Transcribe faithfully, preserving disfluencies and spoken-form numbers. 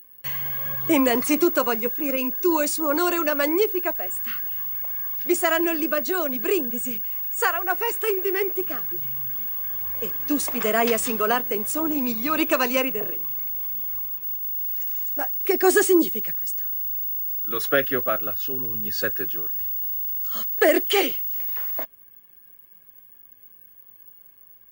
Innanzitutto voglio offrire in tuo e suo onore una magnifica festa. Vi saranno libagioni, brindisi. Sarà una festa indimenticabile. E tu sfiderai a singolar tenzone i migliori cavalieri del regno. Ma che cosa significa questo? Lo specchio parla solo ogni sette giorni. Oh, perché?